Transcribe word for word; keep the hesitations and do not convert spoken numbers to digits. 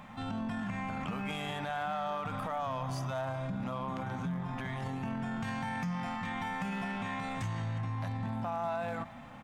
looking out across that northern dream. And if I